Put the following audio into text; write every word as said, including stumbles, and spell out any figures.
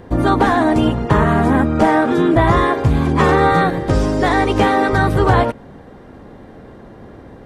そばにあったんだ。ああ、何か話すわけ